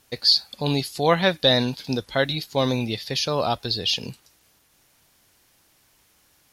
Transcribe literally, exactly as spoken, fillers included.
Only four have been from the party forming the official opposition.